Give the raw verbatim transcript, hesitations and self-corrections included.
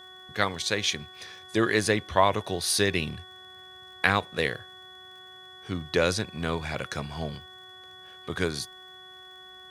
conversation. There is a prodigal sitting out there who doesn't know how to come home because